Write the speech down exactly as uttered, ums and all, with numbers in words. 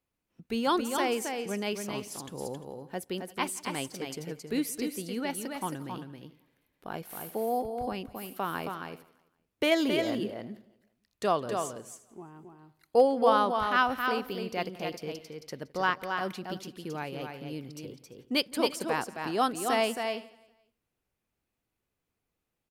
Beyonce's, Beyonce's Renaissance, Renaissance Tour has been, has been estimated, estimated to have boosted, boosted the U S, U S economy, economy by four point five billion dollars. Wow. Wow. All while powerfully being dedicated to the black L G B T Q I A community. Nick talks about Beyonce